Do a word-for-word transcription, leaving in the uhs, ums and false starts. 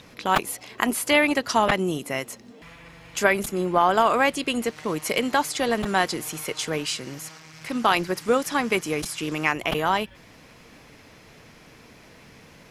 lights and steering the car when needed. Drones, meanwhile, are already being deployed to industrial and emergency situations. Combined with real-time video streaming and A I,